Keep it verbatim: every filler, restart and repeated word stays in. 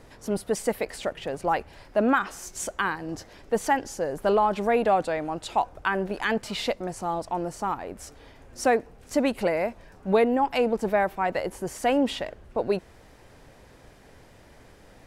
some specific structures like the masts and the sensors, the large radar dome on top and the anti-ship missiles on the sides. So to be clear, we're not able to verify that it's the same ship, but we